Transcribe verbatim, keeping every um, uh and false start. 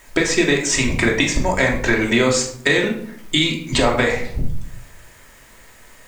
especie de sincretismo entre el dios El y Yahvé.